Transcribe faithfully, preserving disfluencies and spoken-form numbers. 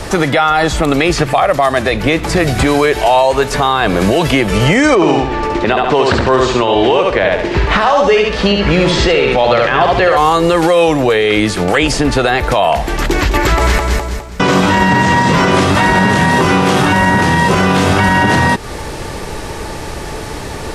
To the guys from the Mesa Fire Department that get to do it all the time. And we'll give you an up-close and personal look at how they keep you safe while they're out there on the roadways racing to that call.